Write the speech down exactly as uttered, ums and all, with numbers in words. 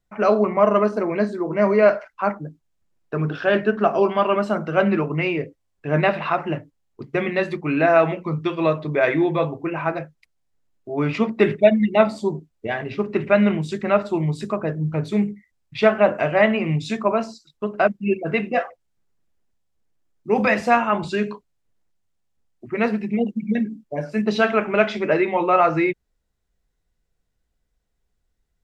حفله اول مره مثلا وينزل اغنيه وهي في حفله. انت متخيل تطلع اول مره مثلا تغني الاغنيه، تغنيها في الحفله قدام الناس دي كلها، وممكن تغلط بعيوبك وكل حاجه. وشفت الفن نفسه، يعني شفت الفن الموسيقي نفسه، والموسيقى كانت ام كلثوم مشغل اغاني الموسيقى بس الصوت قبل ما تبدا ربع ساعه موسيقى، وفي ناس بتتمزج منها. بس انت شكلك مالكش في القديم والله العظيم.